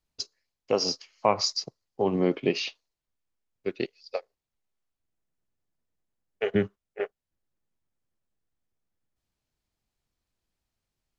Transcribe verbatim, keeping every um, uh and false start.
Das ist fast unmöglich, würde ich sagen. Mhm.